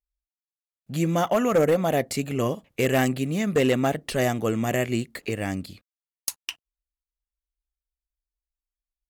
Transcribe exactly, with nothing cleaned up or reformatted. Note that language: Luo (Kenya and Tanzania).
Gima oluorore maratiglo e rangi nie mbele mar triangle maralik e rangi.